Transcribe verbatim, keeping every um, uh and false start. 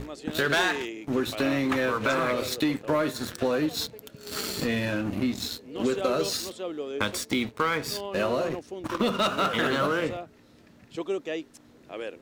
They're back. We're staying at uh, Steve Price's place, and he's with us. That's Steve Price. L A In L A